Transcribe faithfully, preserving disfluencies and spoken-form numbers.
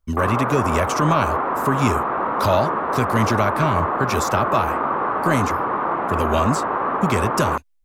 I'm ready to go the extra mile for you. Call, click Grainger dot com, or just stop by. Grainger, for the ones who get it done.